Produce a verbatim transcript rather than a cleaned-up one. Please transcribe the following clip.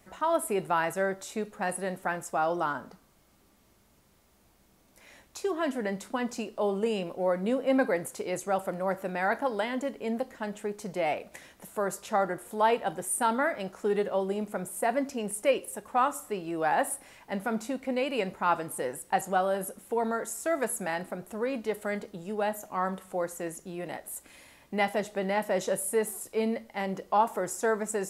policy advisor to President Francois Hollande. two hundred twenty Olim, or new immigrants to Israel from North America, landed in the country today. The first chartered flight of the summer included Olim from seventeen states across the U S and from two Canadian provinces, as well as former servicemen from three different U S Armed Forces units. Nefesh B'Nefesh assists in and offers services